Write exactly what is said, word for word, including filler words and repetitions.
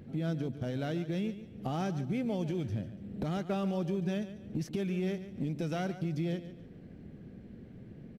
कॉपियां जो फैलाई गई आज भी मौजूद हैं। कहां कहां मौजूद हैं इसके लिए इंतजार कीजिए।